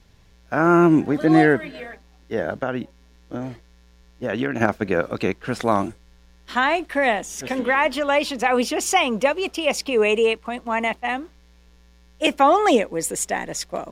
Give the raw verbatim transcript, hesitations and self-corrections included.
Um, we've been here, a year. yeah, about a, well, yeah, a year and a half ago. Okay, Chris Long. Hi, Chris. Chris. Congratulations. I was just saying, W T S Q eighty-eight point one F M, if only it was the status quo.